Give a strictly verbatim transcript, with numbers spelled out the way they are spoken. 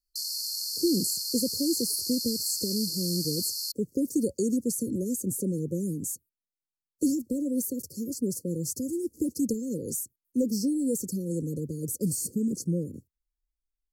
Prince is a place to scoop up stunning high-end goods for fifty to eighty percent less than similar brands. They have buttery soft cashmere sweaters starting at fifty dollars, luxurious Italian leather bags, and so much more.